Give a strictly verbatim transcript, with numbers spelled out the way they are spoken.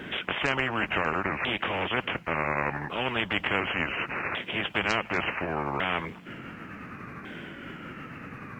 semi-retired, he calls it, um, only because he's he's been at this for um,